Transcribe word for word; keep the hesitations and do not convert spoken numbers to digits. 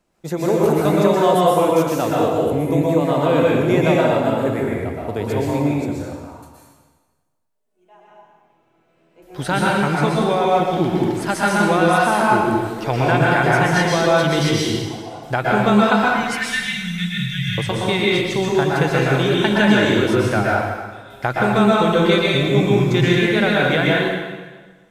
이sem으로 강경화 사업을 추진하고 공동현안을 논의해나가는 회의입니다. 고대 정민 기자입니다. 부산 강서구와 북구, 사상구와 사구, 경남 양산시와 김해시, 낙동강 하합 여섯 개의 기초단체장들이 한자리에 모였습니다. 낙동강 권역의 공동 문제를 해결하기 위한